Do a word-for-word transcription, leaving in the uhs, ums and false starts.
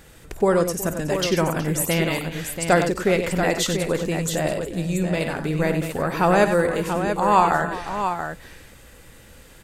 portal to something that you don't understand and start to create connections with things that you may not be ready for. However, if you are,